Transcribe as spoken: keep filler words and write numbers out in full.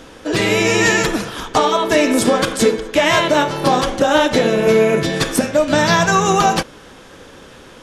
Believe all things work together for the good. So no matter what